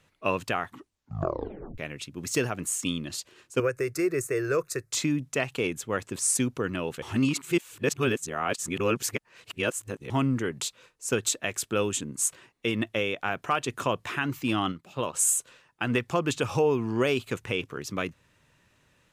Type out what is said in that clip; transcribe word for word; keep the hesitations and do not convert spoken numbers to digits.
of dark energy, but we still haven't seen it. So what they did is they looked at two decades worth of supernovae. one hundred such explosions in a, a project called Pantheon Plus. And they published a whole rake of papers. And by